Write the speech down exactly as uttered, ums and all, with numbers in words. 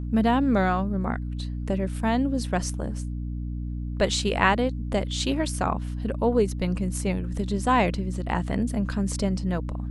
Madame Merle remarked that her friend was restless, but she added that she herself had always been consumed with a desire to visit Athens and Constantinople.